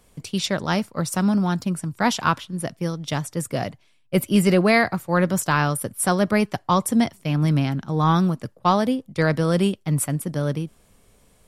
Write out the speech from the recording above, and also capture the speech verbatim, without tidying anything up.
the t-shirt life, or someone wanting some fresh options that feel just as good. It's easy to wear, affordable styles that celebrate the ultimate family man, along with the quality, durability, and sensibility.